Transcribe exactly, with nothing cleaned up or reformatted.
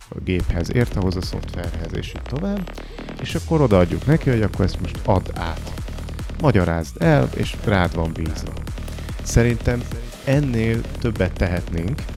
a géphez ért, ahhoz a szoftverhez, és így tovább. És akkor odaadjuk neki, hogy akkor ezt most add át. Magyarázd el, és rád van bízva. Szerintem ennél többet tehetnénk,